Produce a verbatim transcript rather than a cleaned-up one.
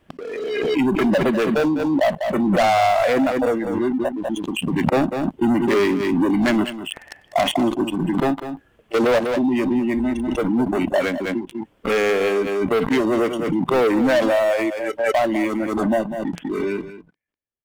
Independente από ένα πρόβλημα στο εξωτερικό, είμαι και γεννημένος ας πούμε στο εξωτερικό, το λέω αυτό είναι γιατί είμαι γεννημένος στην Κωνσταντινούπολη παρένθεση, το οποίο βέβαια εξωτερικό είναι, αλλά είναι πάλι ο νεροδομάτης